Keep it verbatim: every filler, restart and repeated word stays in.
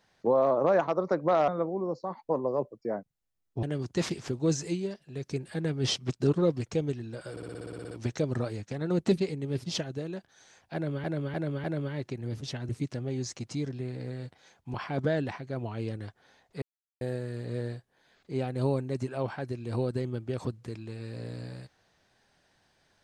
ورأي حضرتك بقى انا اللي بقوله ده صح ولا غلط يعني؟ انا متفق في جزئيه، لكن انا مش بالضروره بكامل ال- بكامل رايك. يعني انا متفق ان ما فيش عداله. انا معانا معانا معانا معاك ان ما فيش عداله، في تميز كتير لمحاباه لحاجه معينه. آه، يعني هو النادي الاوحد اللي هو دايما بياخد ال-